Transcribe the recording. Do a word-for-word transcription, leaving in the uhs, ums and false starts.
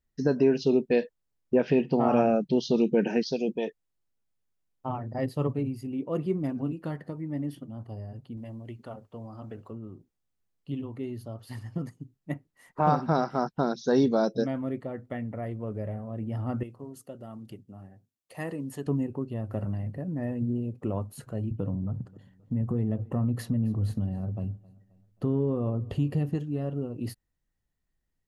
सीधा डेढ़ सौ रुपये, या फिर तुम्हारा हाँ दो सौ रुपये, ढाई सौ रुपये। हाँ, ढाई सौ रुपये इजीली। और ये मेमोरी कार्ड का भी मैंने सुना था यार, कि मेमोरी कार्ड तो वहाँ बिल्कुल किलो के हिसाब से मिलते हैं। हाँ और हाँ हाँ हाँ, सही बात है। मेमोरी कार्ड, पेन ड्राइव वगैरह, और यहाँ देखो उसका दाम कितना है। खैर, इनसे तो मेरे को क्या करना है, क्या मैं ये क्लॉथ्स का ही करूँगा। मेरे को इलेक्ट्रॉनिक्स में नहीं घुसना यार भाई। तो अ, ठीक है फिर यार। इस